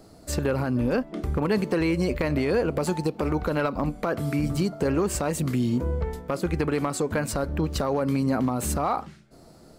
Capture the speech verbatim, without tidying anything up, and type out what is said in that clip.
sederhana. Kemudian kita lenyekkan dia. Lepas tu kita perlukan dalam empat biji telur saiz B. Lepas tu kita boleh masukkan satu cawan minyak masak.